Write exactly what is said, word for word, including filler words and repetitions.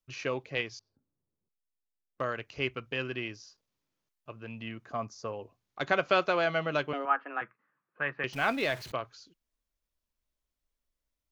showcase for the capabilities of the new console. I kind of felt that way. I remember like when we were watching like PlayStation and the Xbox